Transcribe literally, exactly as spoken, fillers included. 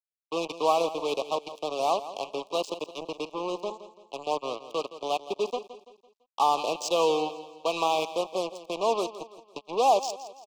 willing to go out of the way to help each other out, and there's less of an individualism and more of a sort of collectivism. Um, and so when my grandparents came over to the U S,